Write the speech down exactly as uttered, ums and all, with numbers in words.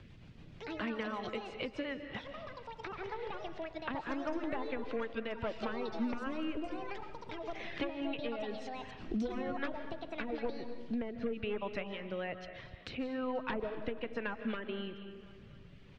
I know, it's it's a... I, I'm going back and forth with it, but my, my thing is, one, I wouldn't mentally be able to handle it. Two, I don't think it's enough money